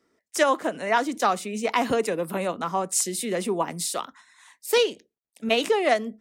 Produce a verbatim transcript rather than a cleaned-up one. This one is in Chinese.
就可能要去找寻一些爱喝酒的朋友，然后持续的去玩耍。所以每一个人